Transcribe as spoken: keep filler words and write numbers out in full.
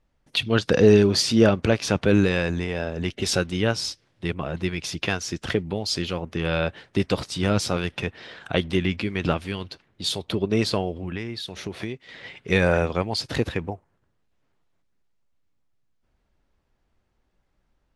Tu manges euh, aussi un plat qui s'appelle euh, les, euh, les quesadillas des, Ma- des Mexicains. C'est très bon. C'est genre des, euh, des tortillas avec, euh, avec des légumes et de la viande. Ils sont tournés, ils sont enroulés, ils sont chauffés. Et euh, vraiment, c'est très très bon.